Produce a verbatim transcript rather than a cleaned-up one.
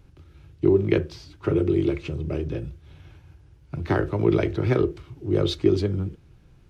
You wouldn't get credible elections by then. And CARICOM would like to help. We have skills in